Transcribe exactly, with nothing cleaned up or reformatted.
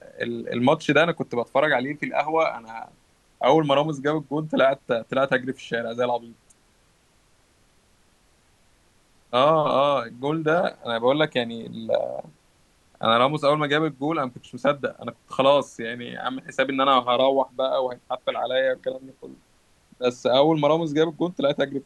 ال- الماتش ده انا كنت بتفرج عليه في القهوه. انا اول ما راموس جاب الجون طلعت طلعت اجري في الشارع زي العبيط. اه اه الجول ده انا بقول لك يعني ال... انا راموس اول ما جاب الجول انا ما كنتش مصدق. انا كنت خلاص يعني عامل حسابي ان انا هروح بقى وهيتحفل عليا والكلام ده كله. بس اول ما راموس جاب الجول طلعت اجري